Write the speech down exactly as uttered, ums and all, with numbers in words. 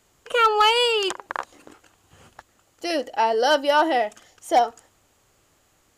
Can't wait. Dude, I love your hair. So,